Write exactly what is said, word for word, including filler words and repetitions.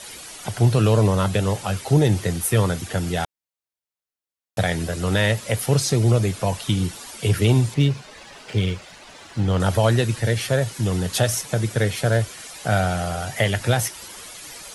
appunto loro non abbiano alcuna intenzione di cambiare il trend. Non è, è forse uno dei pochi eventi che non ha voglia di crescere, non necessita di crescere, uh, è la classica